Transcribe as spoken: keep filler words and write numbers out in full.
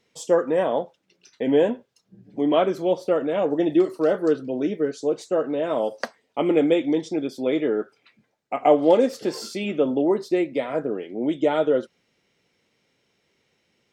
Start now. Amen? We might as well start now. We're going to do it forever as believers, so let's start now. I'm going to make mention of this later. I, I want us to see the Lord's Day gathering. When we gather as